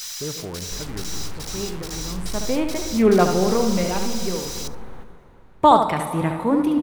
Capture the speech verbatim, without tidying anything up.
Therefore, in heavier... Quello che non sapete di un lavoro meraviglioso. Podcast di racconti